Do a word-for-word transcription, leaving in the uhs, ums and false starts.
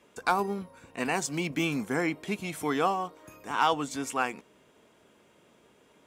the album, and that's me being very picky for y'all, that I was just like,